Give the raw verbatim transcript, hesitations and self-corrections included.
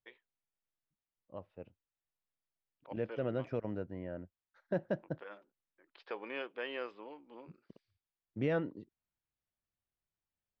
Aferin. Lep Aferin demeden lan. Çorum dedin yani. Ben, kitabını ya- ben yazdım oğlum bunun. Bir an